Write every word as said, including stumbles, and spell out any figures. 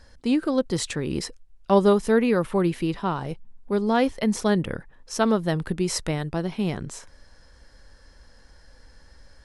The eucalyptus trees, although thirty or forty feet high, were lithe and slender. Some of them could be spanned by the hands.